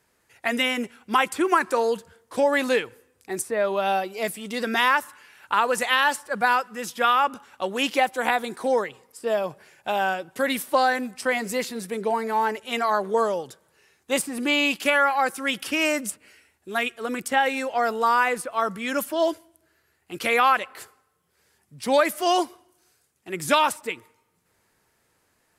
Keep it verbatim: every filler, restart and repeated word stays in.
And then my two-month-old, Corey Lou. And so uh, if you do the math, I was asked about this job a week after having Corey. So uh, pretty fun transition's been going on in our world. This is me, Kara, our three kids. Let, let me tell you, our lives are beautiful and chaotic, joyful and exhausting.